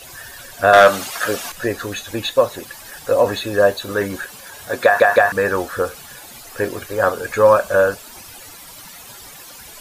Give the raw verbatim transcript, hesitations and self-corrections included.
um, for vehicles to be spotted. But obviously they had to leave a gap, gap middle for people to be able to drive, uh,